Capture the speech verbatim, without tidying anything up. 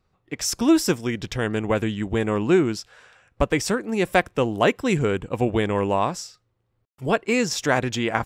exclusively determine whether you win or lose, but they certainly affect the likelihood of a win or loss. What is strategy after